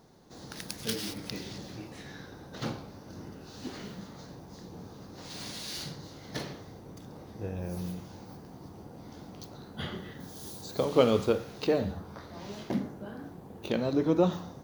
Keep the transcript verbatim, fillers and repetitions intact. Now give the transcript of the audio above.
אז קודם כל אני רוצה, כן, כן להדליק אותה?